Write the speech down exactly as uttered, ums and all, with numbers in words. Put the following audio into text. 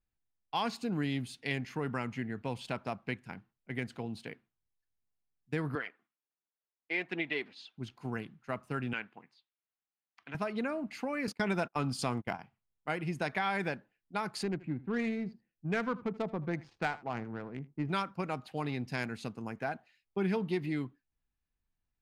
Austin Reeves and Troy Brown Junior both stepped up big time against Golden State. They were great. Anthony Davis was great, dropped thirty-nine points. And I thought, you know, Troy is kind of that unsung guy, right? He's that guy that knocks in a few threes, never puts up a big stat line, really. He's not putting up twenty and ten or something like that, but he'll give you